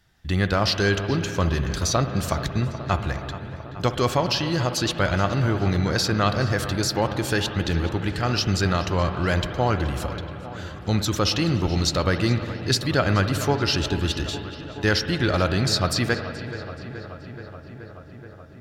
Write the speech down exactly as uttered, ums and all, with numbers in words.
Dinge darstellt und von den interessanten Fakten ablenkt. Doktor Fauci hat sich bei einer Anhörung im U S-Senat ein heftiges Wortgefecht mit dem republikanischen Senator Rand Paul geliefert. Um zu verstehen, worum es dabei ging, ist wieder einmal die Vorgeschichte wichtig. Der Spiegel allerdings hat sie weg...